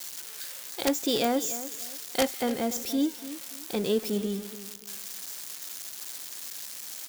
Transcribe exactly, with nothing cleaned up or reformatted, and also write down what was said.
S T S, F M S P, and A P B.